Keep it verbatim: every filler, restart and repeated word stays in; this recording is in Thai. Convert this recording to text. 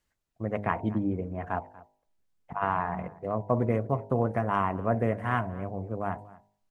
บรรยากาศที่ดีอะไรเงี้ยครับใช่เดี๋ยวก็ไปเดินพวกโซนตลาดหรือว่าเดินห้างอย่างเงี้ยผมคิดว่า